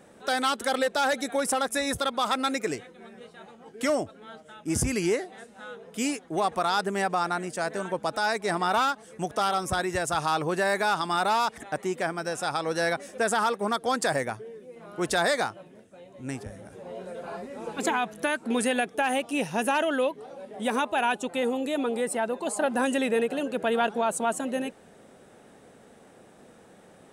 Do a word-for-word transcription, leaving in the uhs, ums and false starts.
तैनात कर लेता है कि कोई सड़क से इस तरफ बाहर ना निकले। क्यों? इसीलिए कि वो अपराध में अब आना नहीं चाहते। उनको पता है कि हमारा मुख्तार अंसारी जैसा हाल हो जाएगा, हमारा अतीक अहमद जैसा हाल हो जाएगा। तो ऐसा हाल होना कौन चाहेगा? कोई चाहेगा? नहीं चाहेगा। अच्छा, अब तक मुझे लगता है कि हज़ारों लोग यहाँ पर आ चुके होंगे मंगेश यादव को श्रद्धांजलि देने के लिए, उनके परिवार को आश्वासन देने